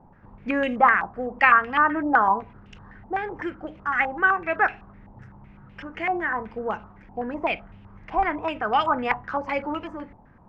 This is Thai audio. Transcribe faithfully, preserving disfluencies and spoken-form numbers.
ยืนด่ากูกลางหน้ารุ่นน้องแม่งคือกูอายมากเลยแบบคือแค่งานกูอะยังไม่เสร็จแค่นั้นเองแต่ว่าวันนี้เขาใช้กูไม่ไปซื้อ